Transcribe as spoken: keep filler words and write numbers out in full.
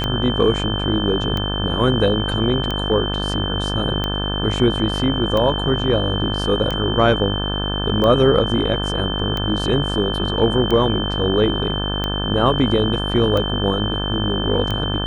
her devotion to religion, now and then coming to court to see her son, where she was received with all cordiality, so that her rival, the mother of the ex-emperor, whose influence was overwhelming till lately, now began to feel like one to whom the world had become